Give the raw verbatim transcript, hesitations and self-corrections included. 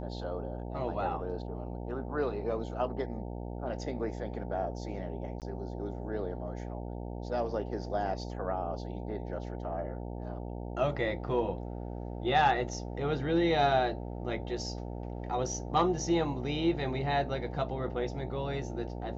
Minnesota. And oh wow! It was, it was really. I was. I'm getting kind of tingly thinking about seeing it again. Cause it was. It was really emotional. So that was like his last hurrah. So he did just retire. Yeah. Okay. Cool. Yeah. It's. It was really. Uh. Like just. I was bummed to see him leave, and we had like a couple replacement goalies that I